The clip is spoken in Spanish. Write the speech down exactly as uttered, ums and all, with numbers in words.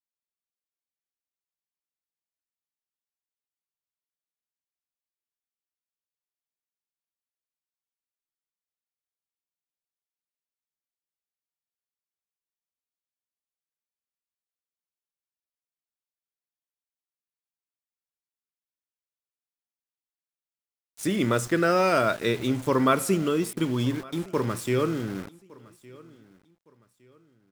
Sí, más que nada, eh, informarse y no distribuir información